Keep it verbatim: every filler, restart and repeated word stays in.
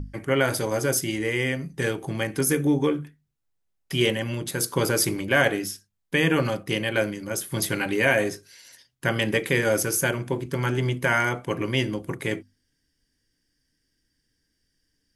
ejemplo, las hojas así de, de documentos de Google tiene muchas cosas similares, pero no tiene las mismas funcionalidades. También de que vas a estar un poquito más limitada por lo mismo, porque